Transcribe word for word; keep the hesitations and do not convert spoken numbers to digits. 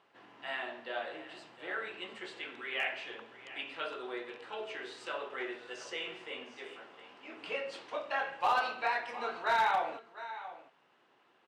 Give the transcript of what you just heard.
And uh, it was just very interesting reaction because of the way the cultures celebrated the same thing differently. You kids, put that body back in the ground!